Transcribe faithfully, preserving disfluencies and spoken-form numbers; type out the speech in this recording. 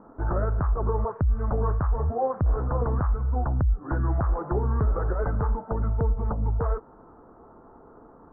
Собрал машине мурашки по коже, начало время молодежи. За горизонт уходит солнце, наступает.